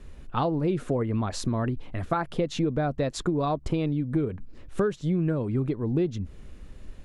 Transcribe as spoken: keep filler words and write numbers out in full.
I'll lay for you, my smarty, and if I catch you about that school, I'll tan you good. First you know you'll get religion.